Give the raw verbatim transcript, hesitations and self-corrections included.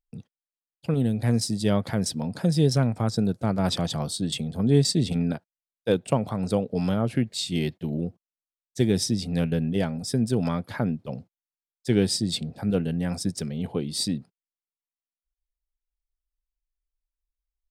通灵人看世界要看什么？看世界上发生的大大小小的事情，从这些事情的状况中，我们要去解读这个事情的能量，甚至我们要看懂这个事情它的能量是怎么一回事。